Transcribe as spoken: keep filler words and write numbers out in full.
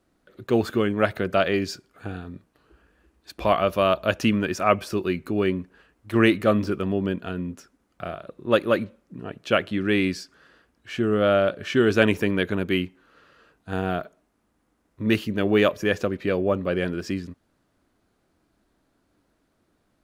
goal scoring record that is. Um, it's part of a, a team that is absolutely going great guns at the moment, and uh, like like like Jack, you raise, sure uh, sure as anything they're going to be uh, making their way up to the S W P L one by the end of the season.